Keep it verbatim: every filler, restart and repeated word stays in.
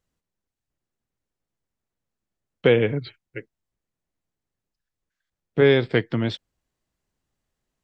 Perfecto, perfecto, me